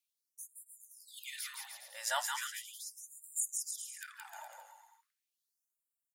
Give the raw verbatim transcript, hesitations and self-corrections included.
Les infos.